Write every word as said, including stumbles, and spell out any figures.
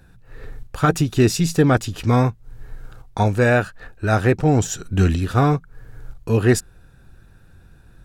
pratiquée systématiquement envers la réponse de l'Iran au reste